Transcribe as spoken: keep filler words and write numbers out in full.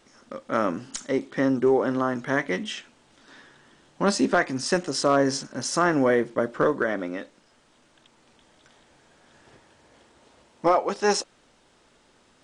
um, eight pin dual inline package. I want to see if I can synthesize a sine wave by programming it. Well, with this